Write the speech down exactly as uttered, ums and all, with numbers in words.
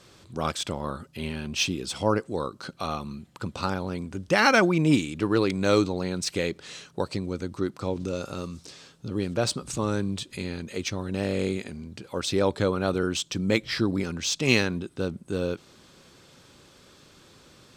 rock star, and she is hard at work um, compiling the data we need to really know the landscape, working with a group called the um, the Reinvestment Fund and H R N A and R C L C O and others to make sure we understand the the